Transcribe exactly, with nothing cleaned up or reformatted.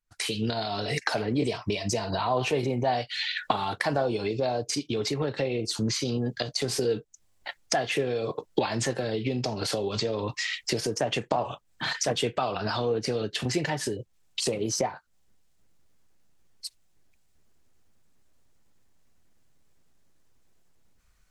停了可能一两年这样子，然后所以现在啊、呃、看到有一个有机会可以重新呃就是再去玩这个运动的时候，我就就是再去报了再去报了，然后就重新开始学一下。